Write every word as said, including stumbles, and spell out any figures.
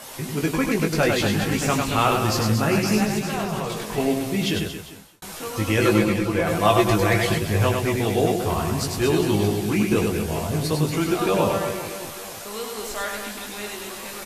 with a quick invitation to become part of this amazing called Vision. Together we can put our love into action to help people of all kinds build or rebuild their lives on the truth of God.